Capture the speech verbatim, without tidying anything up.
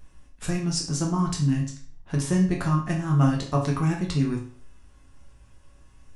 famous as a martinet, had then become enamoured of the gravity with